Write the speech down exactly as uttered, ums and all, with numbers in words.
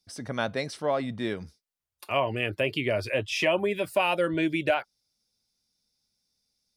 to come out. Thanks for all you do. Oh, man. Thank you, guys. At show me the father movie dot com.